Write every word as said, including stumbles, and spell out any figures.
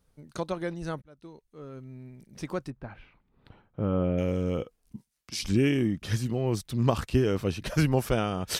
quand tu organises un plateau, euh, c'est quoi tes tâches ? euh... Je l'ai quasiment tout marqué, enfin j'ai quasiment fait un,